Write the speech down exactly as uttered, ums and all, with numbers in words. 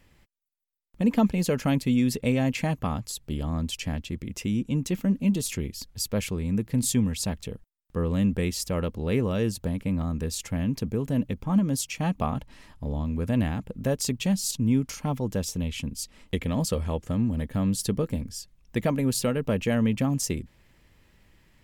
Many companies are trying to use A I chatbots beyond ChatGPT in different industries, especially in the consumer sector. Berlin-based startup Layla is banking on this trend to build an eponymous chatbot along with an app that suggests new travel destinations. It can also help them when it comes to bookings. The company was started by Jeremy Johnseed.